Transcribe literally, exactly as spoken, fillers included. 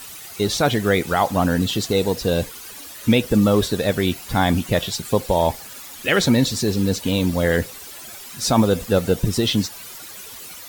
is such a great route runner and is just able to make the most of every time he catches the football. There were some instances in this game where some of the, the, the positions